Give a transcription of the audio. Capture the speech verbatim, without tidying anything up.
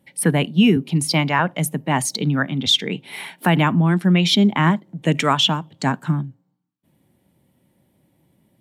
so that you can stand out as the best in your industry. Find out more information at the draw shop dot com.